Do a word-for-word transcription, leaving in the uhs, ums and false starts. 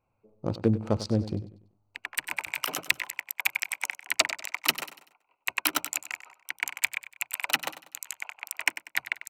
That's been fascinating.